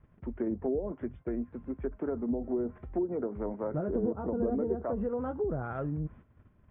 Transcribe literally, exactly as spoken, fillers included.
tutaj połączyć te instytucje, które by mogły wspólnie rozwiązać no, ale to był apel Rady Miasta Zielona Góra.